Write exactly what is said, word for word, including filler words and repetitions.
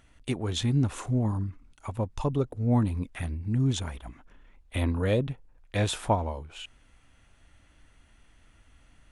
It was in the form of a public warning and news item, and read as follows.